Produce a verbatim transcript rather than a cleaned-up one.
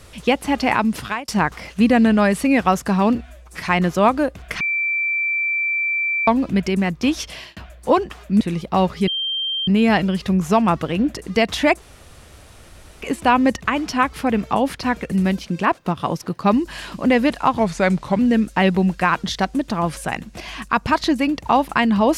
Jetzt hat er am Freitag wieder eine neue Single rausgehauen. Keine Sorge, kein Song, mit dem er dich und natürlich auch hier näher in Richtung Sommer bringt. Der Track ist damit einen Tag vor dem Auftakt in Mönchengladbach rausgekommen und er wird auch auf seinem kommenden Album Gartenstadt mit drauf sein. Apache singt auf ein Haus